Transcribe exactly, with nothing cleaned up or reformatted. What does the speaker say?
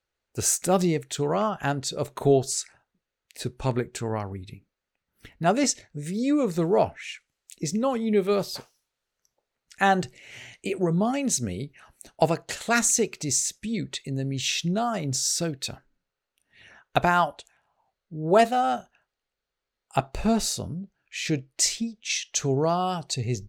the study of Torah, and of course to public Torah reading. Now this view of the Rosh is not universal, and it reminds me of a classic dispute in the Mishnah in Sota about whether a person should teach Torah to his